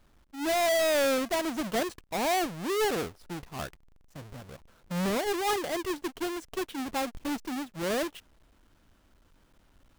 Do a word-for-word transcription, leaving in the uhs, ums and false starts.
No, that is against all rules, sweetheart, said Deborah. No one enters the king's kitchen without tasting his relish.